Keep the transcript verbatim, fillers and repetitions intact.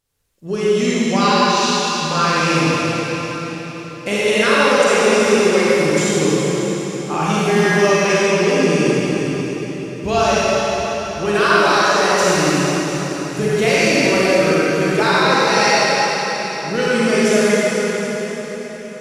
When you watch Miami, and, and I don't take anything away from Tua, uh, he very well may win, but when I watch that team, the game breaker, the guy that really makes everything,